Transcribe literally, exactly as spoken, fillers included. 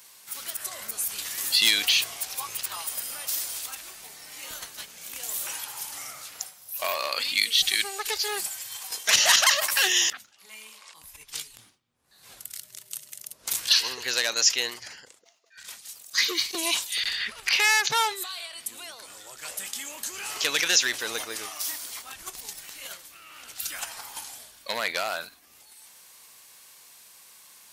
Huge. Oh, huge, dude. Look at you. Because I got the skin. Okay, look at this Reaper. Look, look, look. Oh my god.